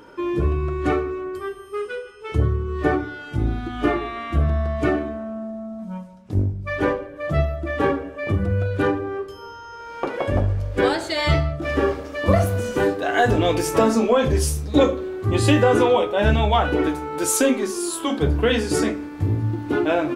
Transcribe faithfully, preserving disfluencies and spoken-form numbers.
I don't know, this doesn't work. This, look, you see, it doesn't work. I don't know why. The, the thing is stupid, crazy thing. I don't know.